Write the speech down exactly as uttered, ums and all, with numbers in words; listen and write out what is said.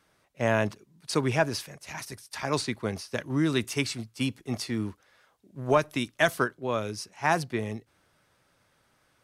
And so we have this fantastic title sequence that really takes you deep into what the effort was, has been,